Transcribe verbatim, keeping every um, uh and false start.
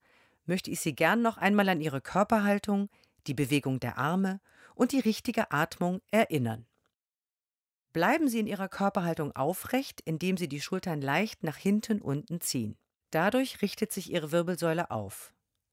möchte ich Sie gern noch einmal an Ihre Körperhaltung, die Bewegung der Arme und die richtige Atmung erinnern. Bleiben Sie in Ihrer Körperhaltung aufrecht, indem Sie die Schultern leicht nach hinten unten ziehen. Dadurch richtet sich Ihre Wirbelsäule auf.